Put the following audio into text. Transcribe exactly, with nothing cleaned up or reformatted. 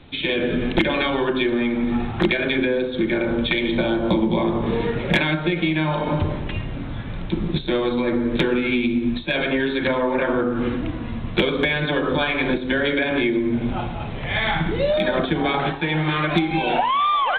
we don't know what we're doing, we got to do this, we got to change that, blah, blah, blah. And I was thinking, you know, so it was like thirty-seven years ago or whatever, those bands that were playing in this very venue, you know, to about the same amount of people.